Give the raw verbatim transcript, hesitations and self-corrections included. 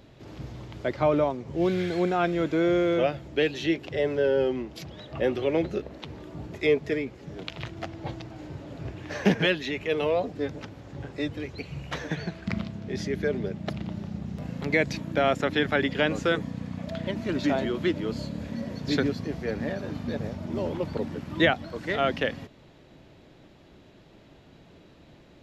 Like how long? Un, un año de... Ah, Belgique en, um, en Holland in three. Belgique en Holland in three. Ist hier vermehrt. Gut, da ist auf jeden Fall die Grenze. Video, Videos. Videos if we're here, we're here. No, no problem. Ja, okay. Okay.